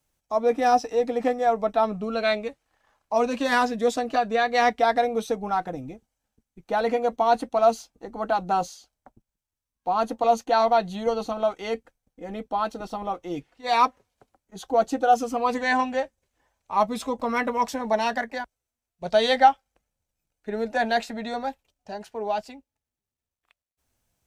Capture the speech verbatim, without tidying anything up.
अब देखिए यहाँ से एक लिखेंगे और बटा में दो लगाएंगे, और देखिए यहाँ से जो संख्या दिया गया है क्या करेंगे, उससे गुना करेंगे। क्या लिखेंगे, पाँच प्लस एक बटा दस, पाँच प्लस क्या होगा जीरो दशमलव एक, यानी पाँच दशमलव एक। ये आप इसको अच्छी तरह से समझ गए होंगे। आप इसको कमेंट बॉक्स में बना करके बताइएगा। फिर मिलते हैं नेक्स्ट वीडियो में। Thanks for watching.